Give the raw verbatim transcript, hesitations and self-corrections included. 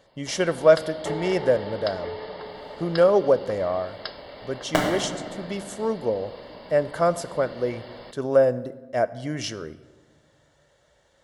You should have left it to me then, madame, who know what they are, but you wished to be frugal and consequently to lend at usury.